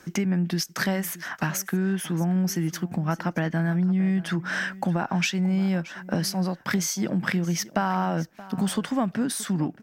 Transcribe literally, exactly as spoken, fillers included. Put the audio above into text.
même de stress, parce que souvent c'est des trucs qu'on rattrape à la dernière minute ou qu'on va enchaîner euh, sans ordre précis, on priorise pas, euh, donc on se retrouve un peu sous l'eau.